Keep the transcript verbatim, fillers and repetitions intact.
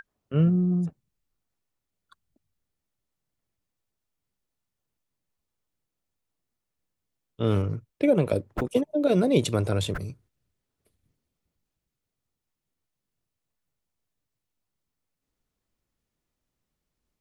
うーん。うん。てかなんか、沖縄が何一番楽しみ？